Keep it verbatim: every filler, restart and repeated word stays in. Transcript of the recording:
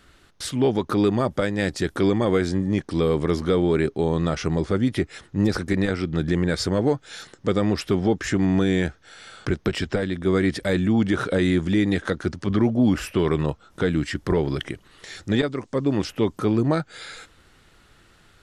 Слово «Колыма», понятие «Колыма» возникло в разговоре о нашем алфавите несколько неожиданно для меня самого, потому что, в общем, мы предпочитали говорить о людях, о явлениях, как это по другую сторону колючей проволоки. Но я вдруг подумал, что Колыма